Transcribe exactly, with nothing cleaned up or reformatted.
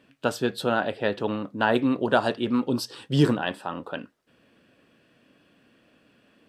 dass wir zu einer Erkältung neigen oder halt eben uns Viren einfangen können.